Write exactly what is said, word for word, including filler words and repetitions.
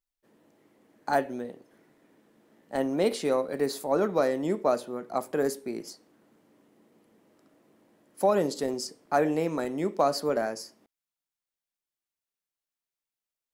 admin, and make sure it is followed by a new password after a space. For instance, I will name my new password as